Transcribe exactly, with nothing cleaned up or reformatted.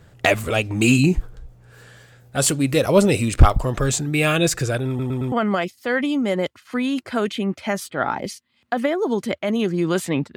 ever, like me. That's what we did. I wasn't a huge popcorn person, to be honest, because I didn't... On my thirty-minute free coaching test drives, available to any of you listening to